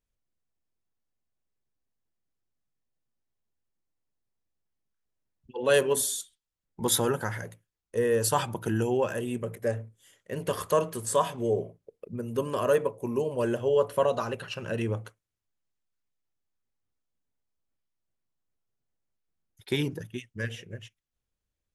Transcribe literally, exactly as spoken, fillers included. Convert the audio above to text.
والله بص، بص هقول لك على حاجه. إيه صاحبك اللي هو قريبك ده، انت اخترت تصاحبه من ضمن قرايبك كلهم، ولا هو اتفرض عليك عشان قريبك؟ اكيد اكيد، ماشي ماشي.